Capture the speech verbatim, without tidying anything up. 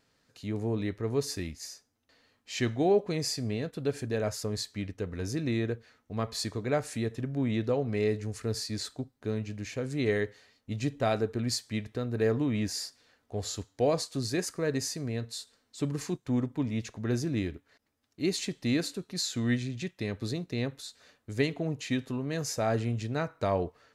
que eu vou ler para vocês. Chegou ao conhecimento da Federação Espírita Brasileira uma psicografia atribuída ao médium Francisco Cândido Xavier e ditada pelo espírito André Luiz, com supostos esclarecimentos sobre o futuro político brasileiro. Este texto, que surge de tempos em tempos, vem com o título Mensagem de Natal,